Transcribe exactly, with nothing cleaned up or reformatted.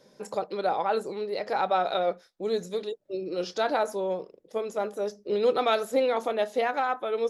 Das konnten wir da auch alles um die Ecke, aber, äh, wo du jetzt wirklich 'n 'ne Stadt hast, so fünfundzwanzig Minuten, aber das hing auch von der Fähre ab, weil du musst